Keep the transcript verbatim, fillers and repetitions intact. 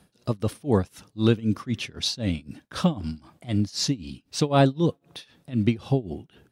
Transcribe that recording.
of the fourth living creature, saying, Come and see. So I looked, and behold,